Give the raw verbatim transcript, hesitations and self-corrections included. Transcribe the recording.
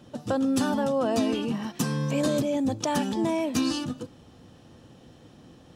Another way, feel it in the darkness.